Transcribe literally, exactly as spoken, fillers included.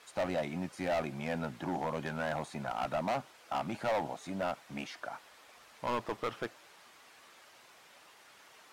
stali aj iniciály mien druhorodeného syna Adama a Michalovho syna Miška. Ono to perfektne